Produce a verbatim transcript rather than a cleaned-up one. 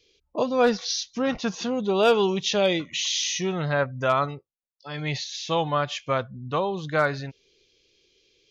Although I sprinted through the level, which I shouldn't have done. I missed so much, but those guys in